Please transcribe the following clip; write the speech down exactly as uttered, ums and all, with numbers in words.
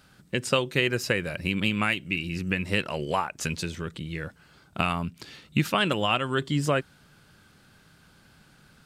It's okay to say that. He, he might be. He's been hit a lot since his rookie year. Um, you find a lot of rookies like